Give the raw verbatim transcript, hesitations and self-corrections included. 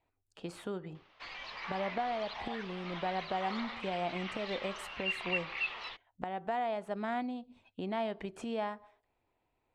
Kisubi. Barabara ya pili ni barabara mpya ya Entebbe Expressway. Barabara ya zamani inayopitia